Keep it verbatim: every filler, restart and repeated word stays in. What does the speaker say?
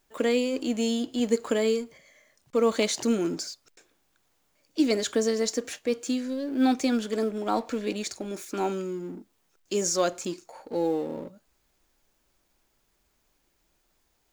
Coreia e, de, e da Coreia para o resto do mundo. E vendo as coisas desta perspectiva, não temos grande moral por ver isto como um fenómeno exótico ou